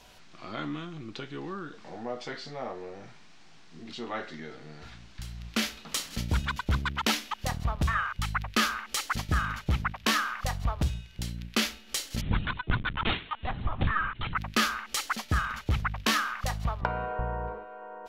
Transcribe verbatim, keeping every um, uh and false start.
Alright, man. I'm gonna take your word. I'm about texting out, man. Get your life together, man.